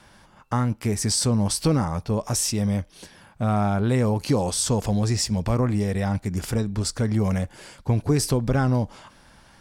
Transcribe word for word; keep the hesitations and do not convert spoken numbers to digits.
anche se sono stonato, assieme a Leo Chiosso, famosissimo paroliere anche di Fred Buscaglione. Con questo brano